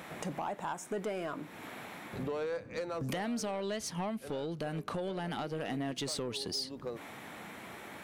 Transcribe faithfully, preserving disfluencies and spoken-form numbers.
to bypass the dam. Dams are less harmful than coal and other energy sources.